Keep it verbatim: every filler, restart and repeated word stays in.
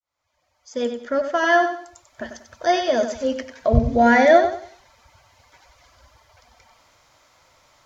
Save profile, press play, it'll take a while.